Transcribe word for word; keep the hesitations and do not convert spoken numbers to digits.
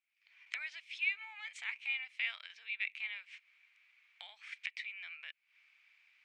There was a few moments I kind of felt it was a wee bit kind of off between them, but